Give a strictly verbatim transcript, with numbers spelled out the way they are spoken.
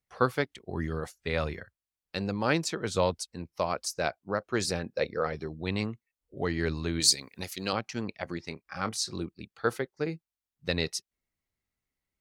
perfect or you're a failure. And the mindset results in thoughts that represent that you're either winning or you're losing. And if you're not doing everything absolutely perfectly, then it's